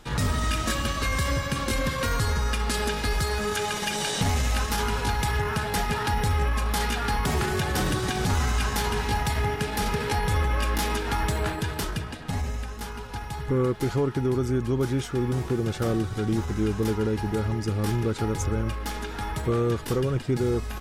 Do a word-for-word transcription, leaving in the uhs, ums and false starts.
په پېښور کې د ورځې دوه بجې شوریدونکو د مشال رادیو په دیو بل غړای کې بیا هم زه هارون بچا در سره په خبرونه کې د